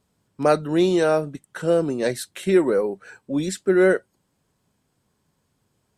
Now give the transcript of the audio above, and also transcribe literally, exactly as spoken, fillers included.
My dream of becoming a squirrel whisperer